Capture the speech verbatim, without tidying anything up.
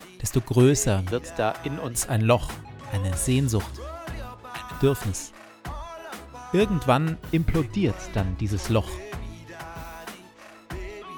desto größer wird da in uns ein Loch, eine Sehnsucht, ein Bedürfnis. Irgendwann implodiert dann dieses Loch.